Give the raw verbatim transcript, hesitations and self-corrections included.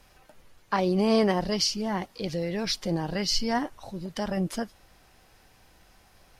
Aineen harresia edo erosten harresia judutarrentzat.